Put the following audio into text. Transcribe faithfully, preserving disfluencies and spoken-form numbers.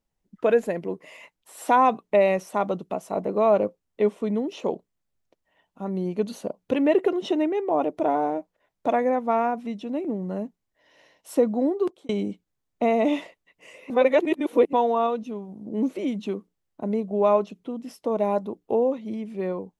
Por exemplo, sá- é, sábado passado agora, eu fui num show. Amiga do céu. Primeiro que eu não tinha nem memória para para gravar vídeo nenhum, né? Segundo que é, Maracanã foi com um áudio, um vídeo. Amigo, o áudio tudo estourado, horrível.